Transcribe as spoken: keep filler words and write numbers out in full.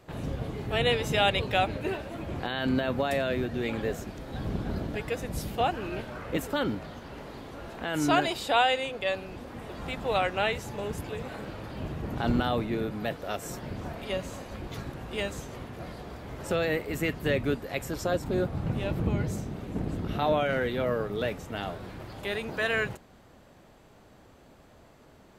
My name is Janika. And uh, why are you doing this? Because it's fun. It's fun? And sun is shining and people are nice mostly. And now you met us? Yes. Yes. So uh, is it a good exercise for you? Yeah, of course. How are your legs now? Getting better.